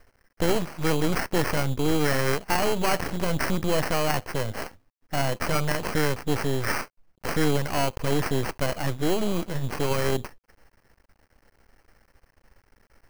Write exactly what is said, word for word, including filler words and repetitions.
they released this on Blu-ray. I watched it on C B S All Access, uh, so I'm not sure if this is true in all places, but I really enjoyed